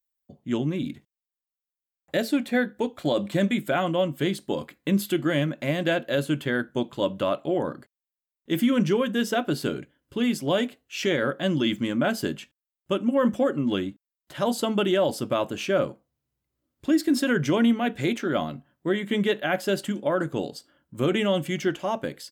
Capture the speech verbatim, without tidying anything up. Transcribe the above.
you'll need. Esoteric Book Club can be found on Facebook, Instagram, and at esoteric book club dot org. If you enjoyed this episode, please like, share, and leave me a message. But more importantly, tell somebody else about the show. Please consider joining my Patreon, where you can get access to articles, voting on future topics,